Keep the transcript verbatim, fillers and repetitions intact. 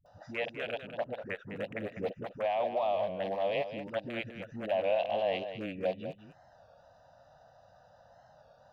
Y es que resulta que se fue agua alguna vez y una similar a la de aquí.